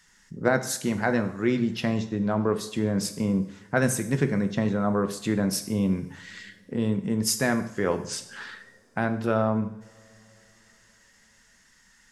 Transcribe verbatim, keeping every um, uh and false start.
that scheme hadn't really changed the number of students in, hadn't significantly changed the number of students in, in, in STEM fields. And um,